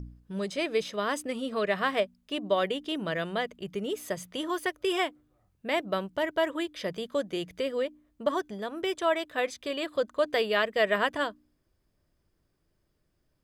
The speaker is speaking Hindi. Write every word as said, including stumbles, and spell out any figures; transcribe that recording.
मुझे विश्वास नहीं हो रहा है कि बॉडी की मरम्मत इतनी सस्ती हो सकती है! मैं बम्पर पर हुई क्षति को देखते हुए बहुत लंबे चौड़े खर्च के लिए खुद को तैयार कर रहा था।